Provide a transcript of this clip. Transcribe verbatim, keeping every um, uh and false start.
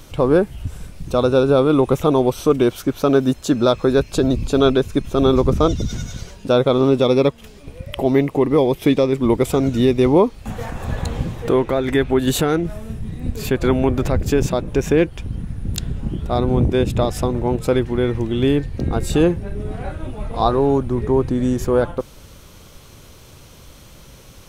হবে। যারা যারা যাবে লোকেশান অবশ্য ডেসক্রিপশানে দিচ্ছি, ব্ল্যাক হয়ে যাচ্ছে, নিচ্ছে না ডেসক্রিপশানের লোকেশান, যার কারণে যারা যারা কমেন্ট করবে অবশ্যই তাদের লোকেশান দিয়ে দেব। তো কালকে পজিশান সেটের মধ্যে থাকছে ষাটটে সেট, তার মধ্যে স্টার সাউন্ড কংসারীপুরের হুগলির আছে আরও দুটো তিরিশ ও একটা